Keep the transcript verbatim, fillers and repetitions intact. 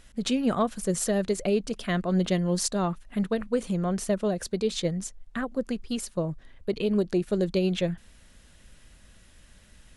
The junior officer served as aide-de-camp on the general's staff and went with him on several expeditions, outwardly peaceful, but inwardly full of danger.